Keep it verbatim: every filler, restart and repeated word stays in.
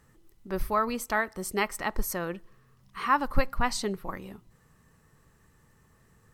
Before we start this next episode, I have a quick question for you.